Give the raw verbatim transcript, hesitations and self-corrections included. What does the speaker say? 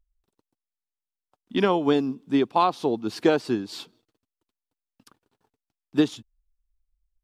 You know, when the apostle discusses this